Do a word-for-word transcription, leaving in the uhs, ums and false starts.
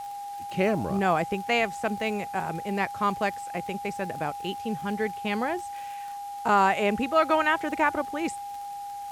camera. No, I think they have something um, in that complex. I think they said about eighteen hundred cameras. Uh, and people are going after the Capitol Police.